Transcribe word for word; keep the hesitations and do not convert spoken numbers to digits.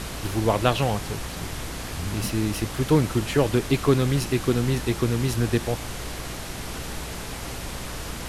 de vouloir de l'argent. Hein, et c'est plutôt une culture de économise, économise, économise, ne dépense